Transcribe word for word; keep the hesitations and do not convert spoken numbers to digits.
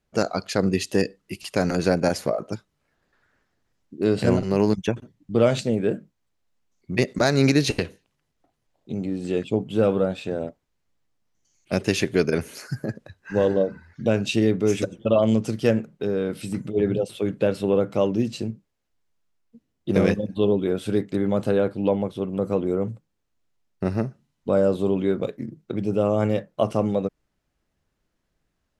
da akşam da işte iki tane özel ders vardı. Ee, E sen onlar olunca branş neydi? Be- ben İngilizce. İngilizce. Çok güzel branş ya. Ha, teşekkür ederim. Valla ben şeye böyle Sen- çocuklara anlatırken e, fizik böyle biraz soyut ders olarak kaldığı için Evet. inanılmaz zor oluyor. Sürekli bir materyal kullanmak zorunda kalıyorum. Hı hı. Bayağı zor oluyor. Bir de daha hani atanmadım.